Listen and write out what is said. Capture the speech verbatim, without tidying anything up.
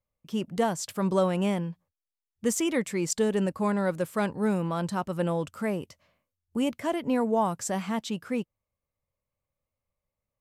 keep dust from blowing in. The cedar tree stood in the corner of the front room on top of an old crate. We had cut it near walks a Hatchie Creek.